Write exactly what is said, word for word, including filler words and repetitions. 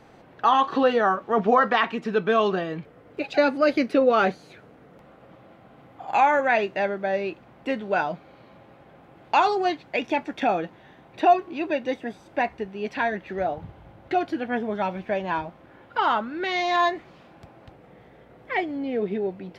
All clear. Report back into the building. You should have listened to us. Alright, everybody. Did well. All of which, except for Toad. Toad, you've been disrespected the entire drill. Go to the principal's office right now. Aw, oh, man. I knew he would be